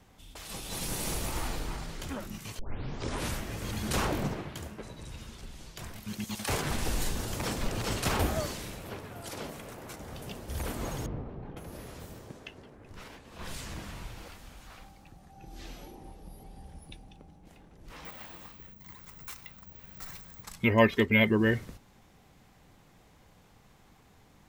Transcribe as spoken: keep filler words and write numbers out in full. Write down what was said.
Your heart's scoping out, Burberry.